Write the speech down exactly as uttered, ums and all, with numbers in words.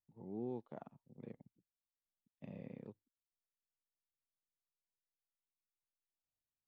Ô, cara, é, eu,